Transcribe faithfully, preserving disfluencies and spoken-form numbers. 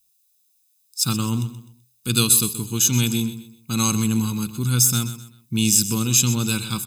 سلام، به داستاکو خوش اومدین. من آرمین محمدپور هستم، میزبان شما در هفتاد